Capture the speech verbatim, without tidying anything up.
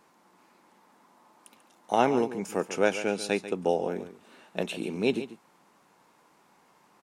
"I'm looking for treasure," said the boy, and he immediately